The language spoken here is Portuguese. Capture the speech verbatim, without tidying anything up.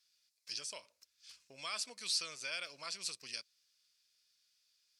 Veja só. O máximo que o Suns era, o máximo que o Suns podia